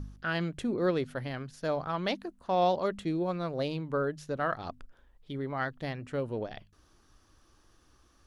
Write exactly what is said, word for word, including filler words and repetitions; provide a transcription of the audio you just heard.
I'm too early for him, so I'll make a call or two on the lame birds that are up," he remarked, and drove away.